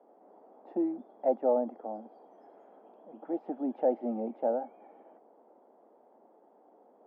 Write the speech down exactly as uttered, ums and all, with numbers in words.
Two agile intercons aggressively chasing each other.